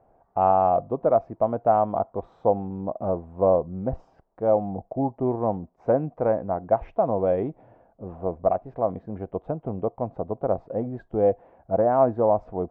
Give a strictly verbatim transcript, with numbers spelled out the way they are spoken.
A doteraz si pamätám, ako som v mestskom kultúrnom centre na Gaštanovej v Bratislave, myslím, že to centrum dokonca doteraz existuje, realizoval svoj